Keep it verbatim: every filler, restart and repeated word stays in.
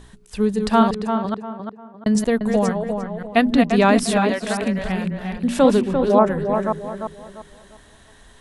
Through the tunnel, cleansed their corn, emptied the ice giant's drinking pan, and filled it with water.